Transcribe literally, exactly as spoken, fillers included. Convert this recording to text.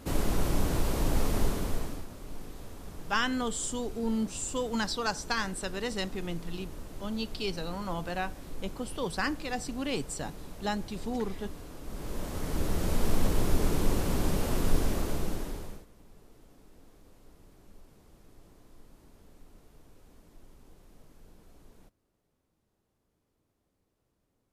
vanno su un so, una sola stanza, per esempio, mentre lì ogni chiesa con un'opera è costosa, anche la sicurezza, l'antifurto.